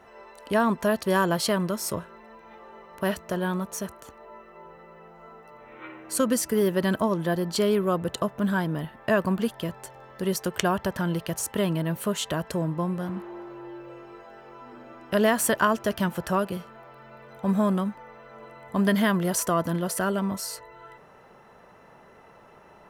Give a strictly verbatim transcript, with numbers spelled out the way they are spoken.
Jag antar att vi alla kände oss så, på ett eller annat sätt. Så beskriver den åldrade J. Robert Oppenheimer ögonblicket då det står klart att han lyckats spränga den första atombomben. Jag läser allt jag kan få tag i. Om honom, om den hemliga staden Los Alamos.